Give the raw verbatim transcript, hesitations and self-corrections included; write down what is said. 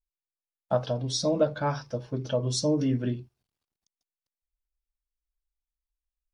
A tradução da carta foi tradução livre.